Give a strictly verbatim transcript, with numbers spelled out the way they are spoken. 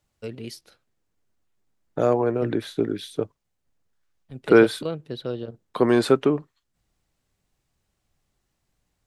Estoy listo. Ah, bueno, Em- listo, listo. ¿Empiezas tú Entonces, o empiezo yo? comienza tú.